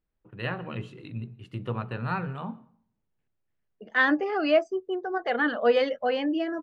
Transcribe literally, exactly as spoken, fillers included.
crear, bueno, is- in- instinto maternal, ¿no? Antes había ese instinto maternal, hoy, el- hoy en día no